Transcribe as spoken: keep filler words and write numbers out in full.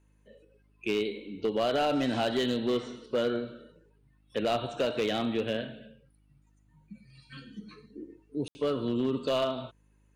कि दोबारा मिनहाज नबूवत पर खिलाफत का क़याम जो है उस पर हुजूर का